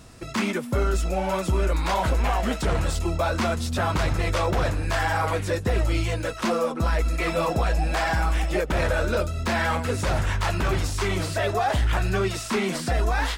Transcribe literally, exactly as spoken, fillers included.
Be the first ones with them on. Return to school by lunchtime like nigga, what now? And today we in the club like nigga, what now? You better look down, cause uh, I know you see him. Say what? I know you see him. Say what?